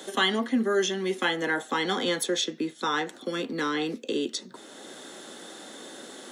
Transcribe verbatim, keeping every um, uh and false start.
Final conversion, we find that our final answer should be five point nine eight